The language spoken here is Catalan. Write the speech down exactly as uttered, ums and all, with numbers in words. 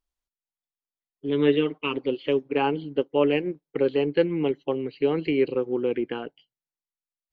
La major part dels seus grans de pol·len presenten malformacions i irregularitats.